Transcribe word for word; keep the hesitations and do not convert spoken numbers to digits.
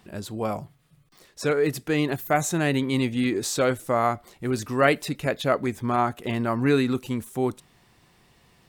as well. So it's been a fascinating interview so far. It was great to catch up with Mark, and I'm really looking forward to